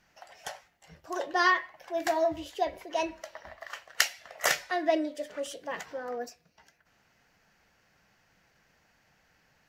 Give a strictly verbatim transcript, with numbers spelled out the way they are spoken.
pull it back with all of your strength again, and then you just push it back forward.